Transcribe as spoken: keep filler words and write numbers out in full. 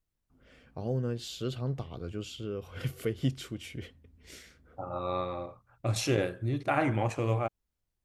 然后呢，时常打的就是会飞出去。啊啊，是你打羽毛球的话。